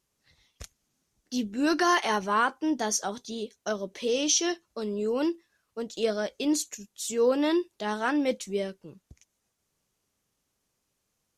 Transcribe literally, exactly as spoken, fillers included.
Die Bürger erwarten, dass auch die Europäische Union und ihre Institutionen daran mitwirken.